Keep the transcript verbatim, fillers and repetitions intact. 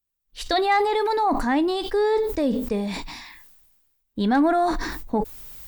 人にあげるものを買いに行くって言って、今頃、ほ